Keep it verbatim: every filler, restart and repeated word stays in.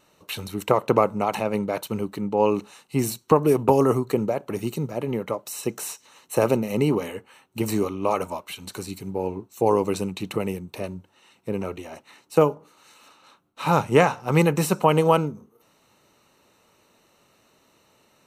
options. We've talked about not having batsmen who can bowl. He's probably a bowler who can bat, but if he can bat in your top six, seven anywhere, gives you a lot of options because he can bowl four overs in a T twenty and ten in an O D I. So, huh, yeah, I mean, a disappointing one.